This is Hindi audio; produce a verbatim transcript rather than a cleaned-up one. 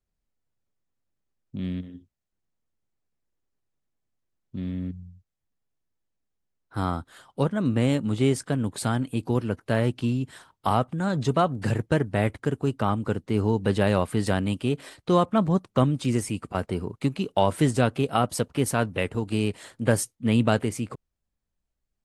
हम्म। हम्म। हाँ। और ना मैं मुझे इसका नुकसान एक और लगता है कि आप ना जब आप घर पर बैठकर कोई काम करते हो बजाय ऑफिस जाने के, तो आप ना बहुत कम चीज़ें सीख पाते हो, क्योंकि ऑफिस जाके आप सबके साथ बैठोगे, दस नई बातें सीखोगे,